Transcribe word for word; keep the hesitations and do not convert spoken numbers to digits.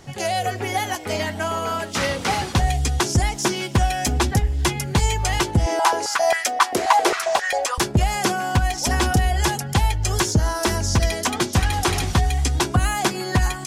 Quiero olvidar aquella noche. Sexy girl, dime qué va a hacer. Yo quiero saber lo que tú sabes hacer. Baila,